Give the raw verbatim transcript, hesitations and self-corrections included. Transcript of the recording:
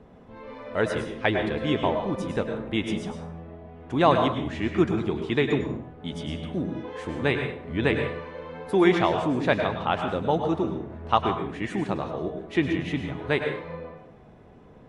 而且还有着猎豹不及的捕猎技巧，主要以捕食各种有蹄类动物以及兔、鼠类、鱼类。作为少数擅长爬树的猫科动物，它会捕食树上的猴，甚至是鸟类。